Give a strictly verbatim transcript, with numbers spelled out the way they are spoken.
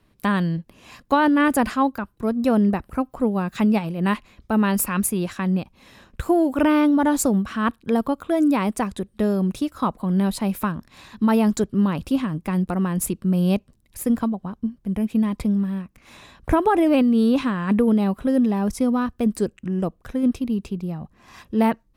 ตันก็น่าจะเท่ากับรถยนต์แบบครอบครัวคันใหญ่เลยนะประมาณ สามถึงสี่ คันเนี่ยถูกแรงมรสุมพัดแล้วก็เคลื่อนย้ายจากจุดเดิมที่ขอบของแนวชายฝั่งมายังจุดใหม่ที่ห่างกันประมาณสิบเมตรซึ่งเขาบอกว่าเป็นเรื่องที่น่าทึ่งมากเพราะบริเวณนี้หาดูแนวคลื่นแล้วเชื่อว่าเป็นจุดหลบคลื่นที่ดีทีเดียวและ